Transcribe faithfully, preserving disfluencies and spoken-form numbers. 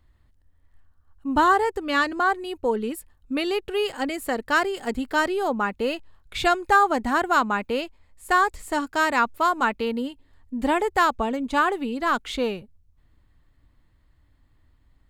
Bharat મ્યાન્મારની police, military અને સરકારી અધિકારીઓ માટે ક્ષમતા વધારવા માટે સાથસહકાર આપવા માટેની દૃઢતા પણ જાળવી રાખશે.